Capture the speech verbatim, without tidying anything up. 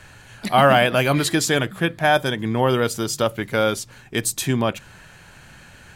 All right, like I'm just going to stay on a crit path and ignore the rest of this stuff because it's too much.